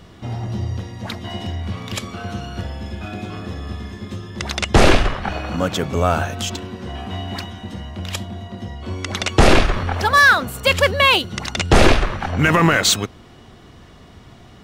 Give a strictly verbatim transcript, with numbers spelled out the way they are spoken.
Much obliged. Come on, stick with me! Never mess with